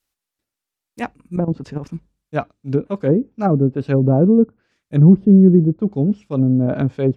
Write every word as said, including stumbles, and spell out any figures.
Ja, bij ons hetzelfde. Ja, oké. Okay. Nou, dat is heel duidelijk. En hoe zien jullie de toekomst van een, een face